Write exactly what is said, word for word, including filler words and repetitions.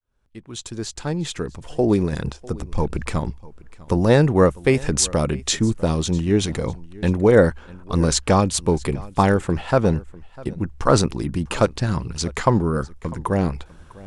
It was to this tiny strip of Holy Land that the Pope had come, the land where a faith had sprouted two thousand years ago, and where, unless God spoke in fire from heaven, it would presently be cut down as a cumberer of the ground.